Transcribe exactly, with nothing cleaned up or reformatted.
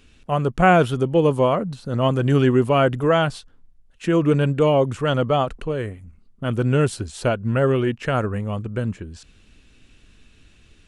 On the paths of the boulevards and on the newly revived grass, children and dogs ran about playing, and the nurses sat merrily chattering on the benches.